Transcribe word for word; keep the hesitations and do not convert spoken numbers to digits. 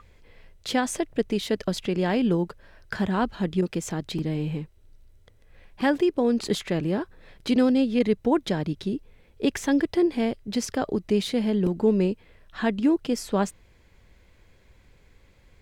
छियासठ प्रतिशत ऑस्ट्रेलियाई लोग खराब हड्डियों के साथ जी रहे हैं। हेल्दी बोन्स ऑस्ट्रेलिया, जिन्होंने ये रिपोर्ट जारी की, एक संगठन है जिसका उद्देश्य है लोगों में हड्डियों के स्वास्थ्य